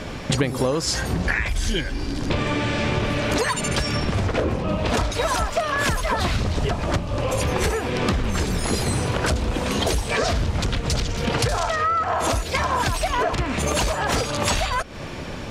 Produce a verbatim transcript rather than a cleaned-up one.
It's been close. Action!